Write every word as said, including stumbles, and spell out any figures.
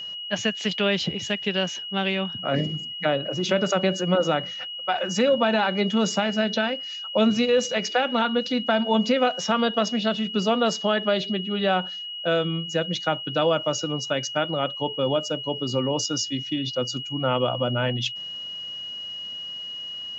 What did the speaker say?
Das setzt sich durch. Ich sag dir das, Mario. Geil. Also ich werde das ab jetzt immer sagen. S E O bei der Agentur SciSci und sie ist Expertenratmitglied beim O M T Summit, was mich natürlich besonders freut, weil ich mit Julia, ähm, sie hat mich gerade bedauert, was in unserer Expertenratgruppe, WhatsApp-Gruppe so los ist, wie viel ich da zu tun habe. Aber nein, ich